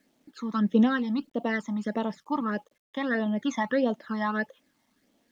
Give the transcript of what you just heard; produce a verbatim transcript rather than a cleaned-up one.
Suud on finaali mittepääsemise pärast kurvad, kellele nad ise pöialt hoiavad.